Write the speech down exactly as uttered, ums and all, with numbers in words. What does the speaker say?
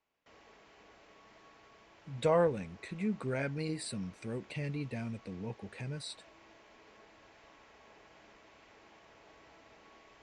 Darling, could you grab me some throat candy down at the local chemist?